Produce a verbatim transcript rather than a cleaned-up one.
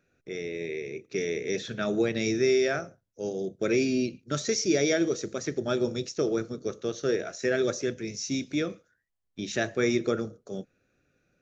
eh, que es una buena idea. O por ahí, no sé si hay algo, se puede hacer como algo mixto o es muy costoso de hacer algo así al principio y ya después ir con un, como